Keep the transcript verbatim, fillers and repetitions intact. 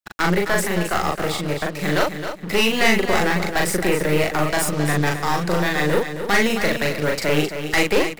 America సైనిక operation నేపథ్యంలో Greenland కు అలాంటి పరిస్థితి ఎదురయ్యే అవకాశం ఉందన్న ఆందోళనలు మళ్లీ తెరపైకి వచ్చాయి. అయితే